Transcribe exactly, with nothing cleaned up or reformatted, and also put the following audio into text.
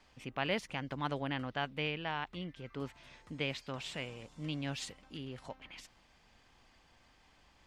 municipales que han tomado buena nota de la inquietud de estos eh, niños y jóvenes.